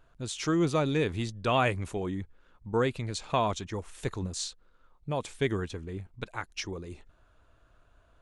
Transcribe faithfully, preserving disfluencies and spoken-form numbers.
As true as I live, he's dying for you, breaking his heart at your fickleness. Not figuratively, but actually.